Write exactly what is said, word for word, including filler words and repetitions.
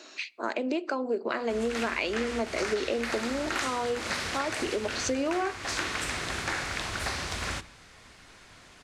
Ờ, em biết công việc của anh là như vậy, nhưng mà tại vì em cũng hơi khó chịu một xíu á.